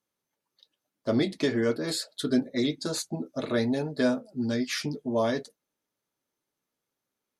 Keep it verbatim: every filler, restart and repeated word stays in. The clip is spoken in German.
Damit gehört es zu den ältesten Rennen der Nationwide